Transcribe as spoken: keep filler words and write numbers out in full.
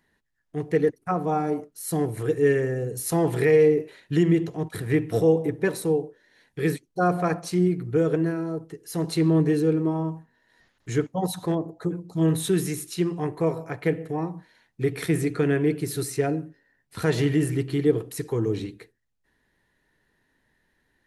en télétravail, sans vrai, euh, sans vraie limite entre vie pro et perso. Résultat, fatigue, burn-out, sentiment d'isolement. Je pense qu'on que- qu'on sous-estime encore à quel point les crises économiques et sociales fragilisent l'équilibre psychologique.